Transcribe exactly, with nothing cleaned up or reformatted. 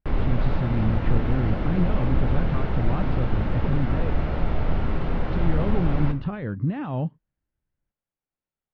Kansas City metro area. I know because I talk to lots of them every day. So you're overwhelmed and tired. Now,